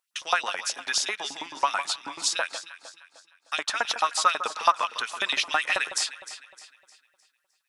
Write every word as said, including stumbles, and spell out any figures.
Twilights and disable moonrise, moonset. I touch outside the pop-up to finish my edits.